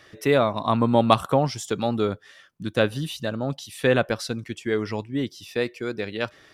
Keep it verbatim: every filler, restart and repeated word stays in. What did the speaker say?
C'était un un moment marquant justement de de ta vie finalement qui fait la personne que tu es aujourd'hui et qui fait que derrière